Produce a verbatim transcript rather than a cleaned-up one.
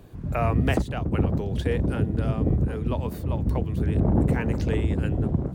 um, messed up when I bought it, and um, there were a lot of lot of problems with it mechanically, and